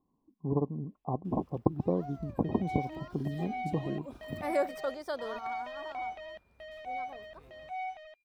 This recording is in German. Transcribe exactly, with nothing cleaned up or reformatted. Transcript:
wurden Addis Abeba wegen technischer Probleme überholt.